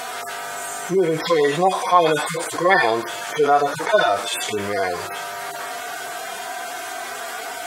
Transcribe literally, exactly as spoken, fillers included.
Moving three is not high enough off the ground to allow the propeller to spin round.